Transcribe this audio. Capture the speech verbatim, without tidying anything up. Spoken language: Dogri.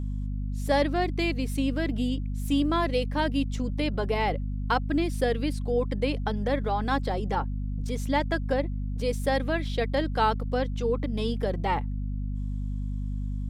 सर्वर ते रिसीवर गी सीमा रेखा गी छूह्‌ते बगैर अपने सर्विस कोर्ट दे अंदर रौह्‌ना चाहिदा जिसलै तक्कर जे सर्वर शटलकाक पर चोट नेईं करदा ऐ।